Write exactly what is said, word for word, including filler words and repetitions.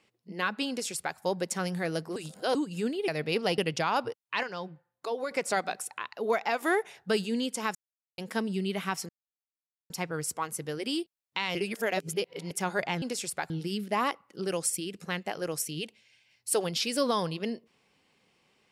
not being disrespectful, but telling her, look, oh, you need another babe, like get a job. I don't know, go work at Starbucks, wherever, but you need to have income. You need to have some type of responsibility. And you tell her and disrespect, leave that little seed, plant that little seed. So when she's alone, even